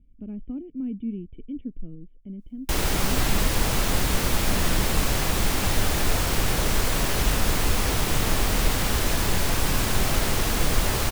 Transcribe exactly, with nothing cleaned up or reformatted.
but I thought it my duty to interpose and attempt to...